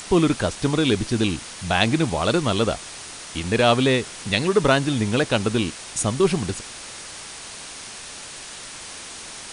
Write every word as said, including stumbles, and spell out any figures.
പോലൊരു കസ്റ്റമറെ ലഭിച്ചതിൽ ബാങ്കിന് വളരെ നല്ലതാ. ഇന്ന് രാവിലെ ഞങ്ങളുടെ ബ്രാഞ്ചിൽ നിങ്ങളെ കണ്ടതിൽ സന്തോഷമുണ്ട് സർ.